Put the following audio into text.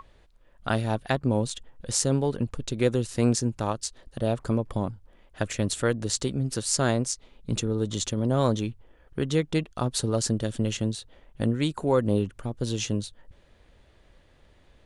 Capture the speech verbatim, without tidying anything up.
I have, at most, assembled and put together things and thoughts that I have come upon, have transferred the statements of science into religious terminology, rejected obsolescent definitions, and re-coordinated propositions